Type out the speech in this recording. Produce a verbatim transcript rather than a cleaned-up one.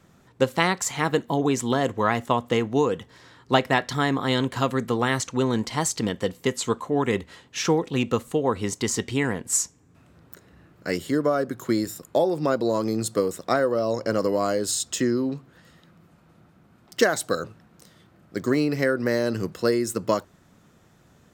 The facts haven't always led where I thought they would, like that time I uncovered the last will and testament that Fitz recorded shortly before his disappearance. I hereby bequeath all of my belongings, both I R L and otherwise, to Jasper, the green-haired man who plays the buck.